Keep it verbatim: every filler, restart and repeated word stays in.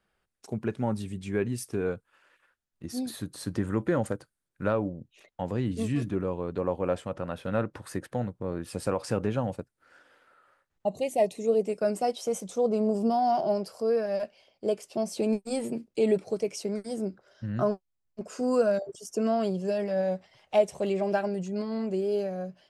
complètement individualistes euh, et se, Mm. se- se développer en fait. Là où en vrai ils usent Mhm. de leur, de leur relation internationale pour s'expandre, quoi. Ça, ça leur sert déjà en fait. Après, ça a toujours été comme ça, tu sais, c'est toujours des mouvements entre euh, l'expansionnisme et le protectionnisme. Mhm. Un coup, euh, justement, ils veulent euh, être les gendarmes du monde et euh,